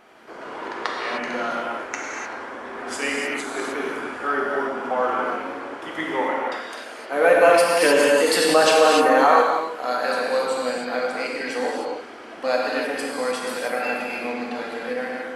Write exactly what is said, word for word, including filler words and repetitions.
And uh, singing is a very important part of keeping going. I ride bikes because it's as much fun now uh, as it was when I was eight years old. But the difference, of course, is that I don't have to be home in time for dinner.